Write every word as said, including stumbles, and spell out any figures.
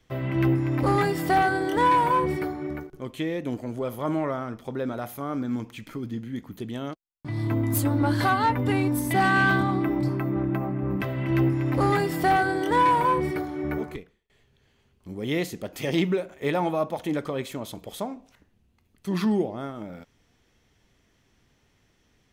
Ok, donc on voit vraiment là le problème à la fin, même un petit peu au début, écoutez bien. Ok. Donc vous voyez, c'est pas terrible. Et là, on va apporter la correction à cent pour cent. Toujours, hein.